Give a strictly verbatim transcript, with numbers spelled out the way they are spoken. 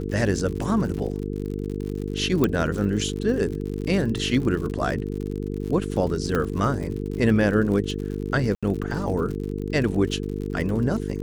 "That is abominable." She would not have understood, and she would have replied, "What fault is there of mine in a matter in which I have no power and of which I know nothing?"